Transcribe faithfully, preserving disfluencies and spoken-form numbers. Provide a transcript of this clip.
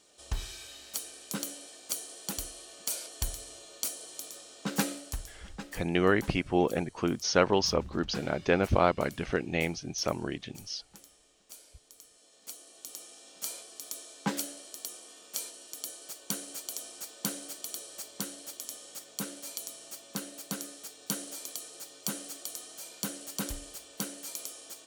Kanuri people include several subgroups and identify by different names in some regions.